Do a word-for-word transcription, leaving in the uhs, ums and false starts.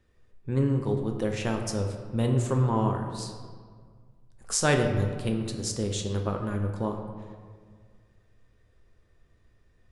mingled with their shouts of "Men from Mars." Excited men came to the station about nine o'clock.